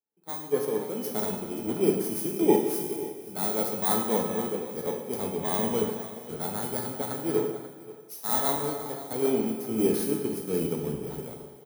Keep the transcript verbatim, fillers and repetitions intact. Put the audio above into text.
가운데서 어떤 사람들이 우리의 지시도 없이 나아가서 말도 너희를 괴롭게 하고 마음을 불안하게 한다 하기로 사람을 택하여 우리 주 예수 그리스도의 이름을 위하여